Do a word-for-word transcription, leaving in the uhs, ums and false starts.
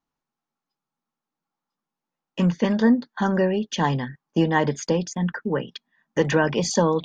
In Finland, Hungary, China, the United States and Kuwait, the drug is sold